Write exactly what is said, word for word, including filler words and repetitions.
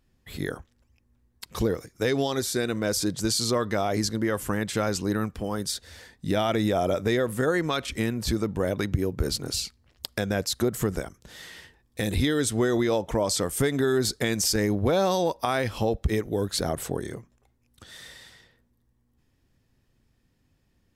here. Clearly, they want to send a message. This is our guy. He's going to be our franchise leader in points, yada, yada. They are very much into the Bradley Beal business, and that's good for them. And here is where we all cross our fingers and say, well, I hope it works out for you.